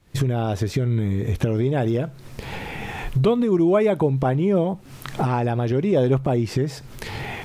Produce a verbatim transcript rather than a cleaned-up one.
Es una sesión eh, extraordinaria, donde Uruguay acompañó a la mayoría de los países